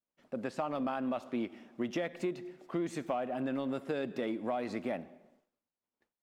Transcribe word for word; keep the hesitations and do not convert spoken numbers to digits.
that the Son of Man must be rejected, crucified, and then on the third day rise again.